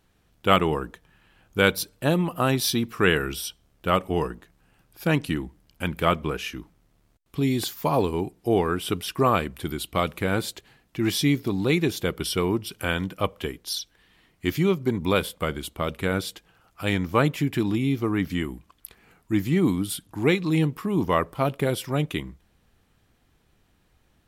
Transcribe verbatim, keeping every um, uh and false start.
dot org. That's M I C prayers dot org. Thank you, and God bless you. Please follow or subscribe to this podcast to receive the latest episodes and updates. If you have been blessed by this podcast, I invite you to leave a review. Reviews greatly improve our podcast ranking.